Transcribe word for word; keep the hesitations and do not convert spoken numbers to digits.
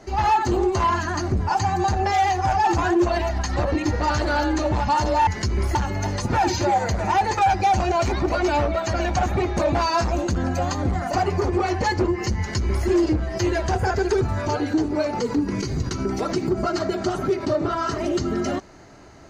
What you could find at the hospital,